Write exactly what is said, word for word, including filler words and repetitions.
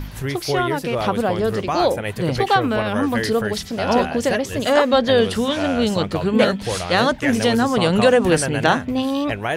속 시원하게 답을 알려드리고 네. 소감을 한번 들어보고 싶은데요. 어, 제가 고생을 했으니까. 네, 맞아요. 좋은 생각인 것 같아요. 그러면 네. 양어튼 디자인 한번 연결해 보겠습니다. 네.